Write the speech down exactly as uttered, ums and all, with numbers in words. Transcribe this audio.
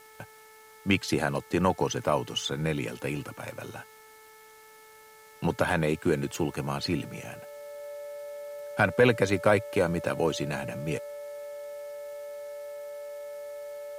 miksi hän otti nokoset autossa neljältä iltapäivällä. Mutta hän ei kyennyt sulkemaan silmiään. Hän pelkäsi kaikkea, mitä voisi nähdä mie-